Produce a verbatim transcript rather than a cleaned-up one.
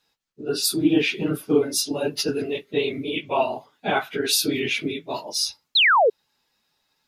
The Swedish influence led to the nickname "meatball" after Swedish meatballs.